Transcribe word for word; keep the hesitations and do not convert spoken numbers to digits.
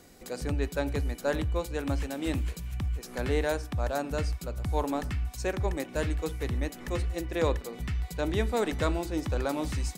fabricación de tanques metálicos de almacenamiento, escaleras, barandas, plataformas, cercos metálicos perimétricos, entre otros. También fabricamos e instalamos sistemas